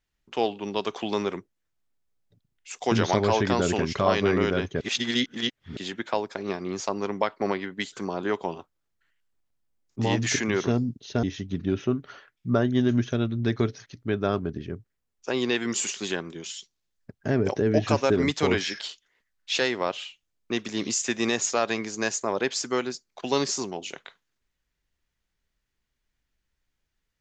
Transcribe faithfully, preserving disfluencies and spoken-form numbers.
olduğunda da kullanırım. Şu kocaman savaşa kalkan giderken, sonuçta aynen kahveye öyle. giderken. İlgi, ilgici bir kalkan yani insanların bakmama gibi bir ihtimali yok ona diye Mantıklı. düşünüyorum. Sen sen işi gidiyorsun. Ben yine müsaadenle dekoratif gitmeye devam edeceğim. Sen yine evimi süsleyeceğim diyorsun. Ya Evet, evi o kadar süslerim. Hoş. mitolojik şey var. Ne bileyim istediğin esrarengiz nesne var. Hepsi böyle kullanışsız mı olacak?